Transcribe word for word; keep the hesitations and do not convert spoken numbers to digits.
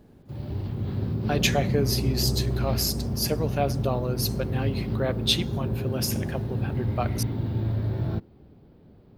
Eye trackers used to cost several thousand dollars, but now you can grab a cheap one for less than a couple of hundred bucks.